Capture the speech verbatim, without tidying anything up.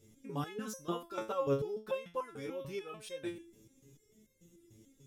Minus નવ કરતાં વધુ કંઈ પણ વિરોધી રમશે નહીં.